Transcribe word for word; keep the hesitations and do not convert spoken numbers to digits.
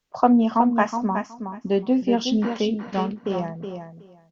Premier embrassement de deux virginités dans le péale.